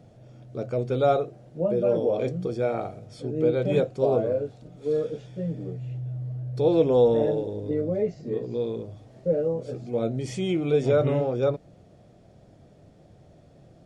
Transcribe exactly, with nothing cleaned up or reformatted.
la cautelar, pero esto ya superaría todo todo lo, lo, lo, lo admisible, ya no, ya no